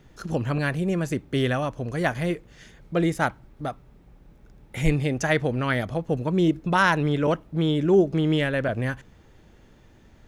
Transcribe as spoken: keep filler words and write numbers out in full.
คือผมทำงานที่นี่มาสิบปีแล้วอ่ะผมก็อยากให้บริษัทแบบเห็นเห็นใจผมหน่อยอ่ะเพราะผมก็มีบ้านมีรถมีลูกมีเมียอะไรแบบเนี้ย